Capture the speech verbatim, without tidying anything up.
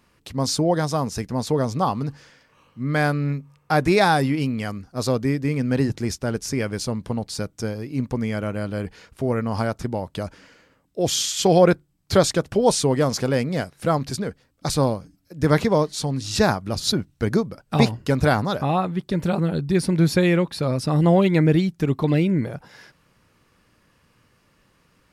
man såg hans ansikte, man såg hans namn. Men äh, det är ju ingen, alltså det, det är ingen meritlista eller ett C V som på något sätt eh, imponerar eller får en att haja tillbaka. Och så har det tröskat på så ganska länge fram tills nu. Alltså det verkar vara sån jävla supergubbe. Ja. Vilken tränare. Ja, vilken tränare. Det är som du säger också. Alltså, han har inga meriter att komma in med.